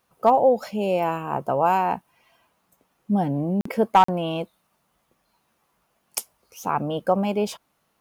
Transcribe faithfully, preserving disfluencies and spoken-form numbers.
ก็โอเคอะค่ะแต่ว่าเหมือนคือตอนนี้สามีก็ไม่ได้ชอบ